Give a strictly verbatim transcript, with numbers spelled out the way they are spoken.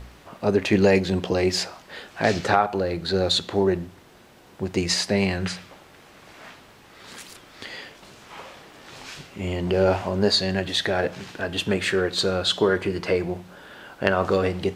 other two legs in place. I had the top legs uh, supported with these stands. And uh, on this end, I just got it. I just make sure it's uh, square to the table, and I'll go ahead and get